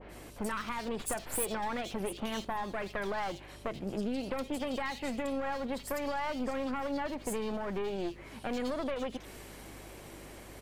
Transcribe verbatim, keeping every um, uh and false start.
to not have any stuff sitting on it because it can fall and break their leg. But you, don't you think Dasher's doing well with just three legs? You don't even hardly notice it anymore, do you? And in a little bit we can